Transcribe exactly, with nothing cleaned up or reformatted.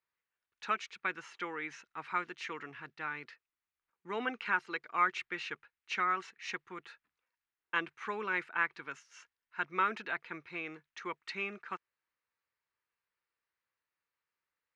touched by the stories of how the children had died. Roman Catholic Archbishop Charles Chaput and pro-life activists had mounted a campaign to obtain custody